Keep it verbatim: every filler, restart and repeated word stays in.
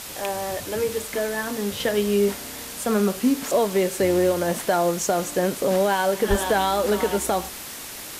Uh, let me just go around and show you some of my peeps. Obviously we all know Style with Substance. Oh wow, look at the style, look at the substance.